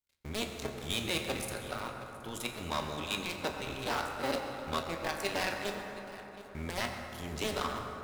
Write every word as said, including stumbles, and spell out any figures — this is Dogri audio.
में यकीन नहीं करी सकदा तुस एक मामूली जी तब्दीली आस्ते मते पैसे लै रहे हो। मैं गिंजे दा